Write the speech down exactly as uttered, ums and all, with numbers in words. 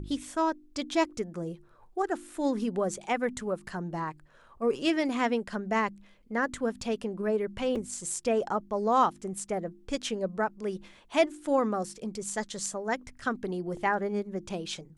He thought dejectedly what a fool he was ever to have come back, or even having come back not to have taken greater pains to stay up aloft instead of pitching abruptly head foremost into such a select company without an invitation.